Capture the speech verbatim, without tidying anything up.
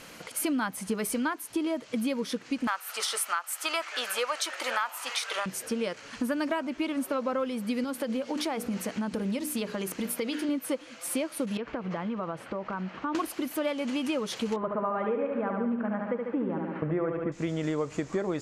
семнадцати-восемнадцати лет, девушек пятнадцати-шестнадцати лет и девочек тринадцати-четырнадцати лет. За награды первенства боролись девяносто две участницы. На турнир съехались представительницы всех субъектов Дальнего Востока. Амурск представляли две девушки – Волокова Валерия и Абуник Анастасия. Девочки приняли вообще первый